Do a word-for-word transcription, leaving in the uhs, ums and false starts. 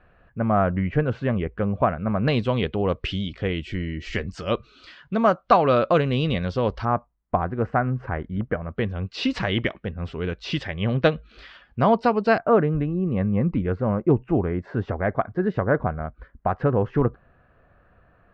那么铝圈的式样也更换了，那么内装也多了皮椅可以去选择。那么到了二零零一年的时候，它把这个三彩仪表呢变成七彩仪表，变成所谓的七彩霓虹灯。然后差不多在二零零一年年底的时候呢，又做了一次小改款。这次小改款呢，把车头修了